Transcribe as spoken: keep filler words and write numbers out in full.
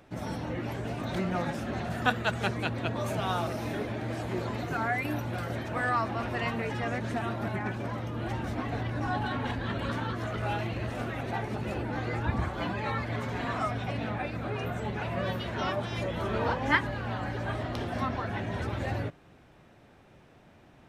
We noticed it. Sorry. We're all bumping into each other because I don't think I... Huh?